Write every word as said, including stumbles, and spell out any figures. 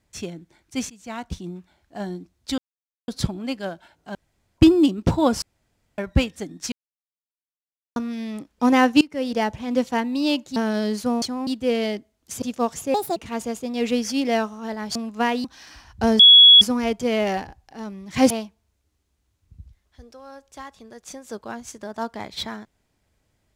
前，这些家庭，嗯、呃，就从那个呃濒临破碎而被拯救。Um, on a vu qu'il y a plein de familles qui euh, ont été divorcées grâce au Seigneur Jésus, leurs relations envahies euh, ont été euh, restaurées. 很多家庭的亲子关系得到改善。